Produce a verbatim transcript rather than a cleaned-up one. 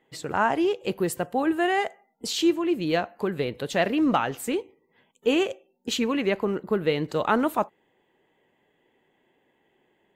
solari e questa polvere scivoli via col vento, cioè rimbalzi e scivoli via con, col vento. Hanno fatto